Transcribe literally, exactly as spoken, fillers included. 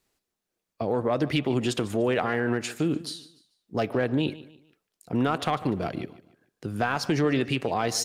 or other people who just avoid iron-rich foods like red meat. I'm not talking about you. The vast majority of the people I